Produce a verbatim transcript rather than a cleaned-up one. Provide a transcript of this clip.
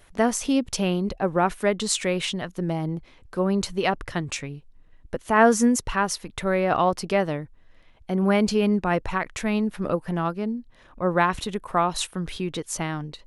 Thus he obtained a rough registration of the men going to the up-country, but thousands passed Victoria altogether, and went in by pack train from Okanagan or rafted across from Puget Sound.